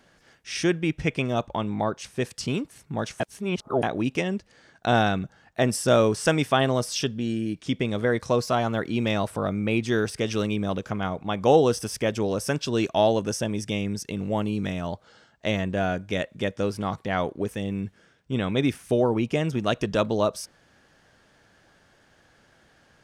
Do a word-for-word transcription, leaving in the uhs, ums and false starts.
should be picking up on March fifteenth, March fifteenth, or that weekend. Um, and so semifinalists should be keeping a very close eye on their email for a major scheduling email to come out. My goal is to schedule essentially all of the semis games in one email and uh, get get those knocked out within, you know, maybe four weekends. We'd like to double up